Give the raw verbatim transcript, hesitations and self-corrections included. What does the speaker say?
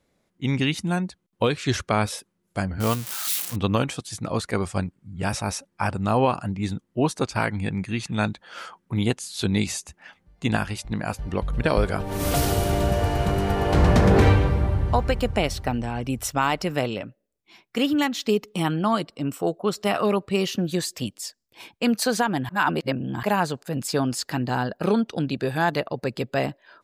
in Griechenland. Euch viel Spaß beim Hören unserer neunundvierzigsten Ausgabe von Yassas Adenauer an diesen Ostertagen hier in Griechenland. Und jetzt zunächst die Nachrichten im ersten Block mit der Olga. O P K P-Skandal, die zweite Welle. Griechenland steht erneut im Fokus der europäischen Justiz. Im Zusammenhang mit dem Agrarsubventionsskandal rund um die Behörde O P K P